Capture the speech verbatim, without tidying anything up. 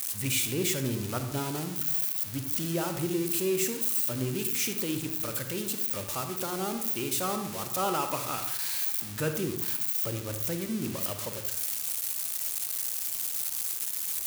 विश्लेषणे निमग्नानां वित्तीयाभिलेखेषु अनिरीक्षितैः प्रकटैः प्रभावितानां तेषां वार्तालापः गतिं परिवर्तयन्निव अभवत्।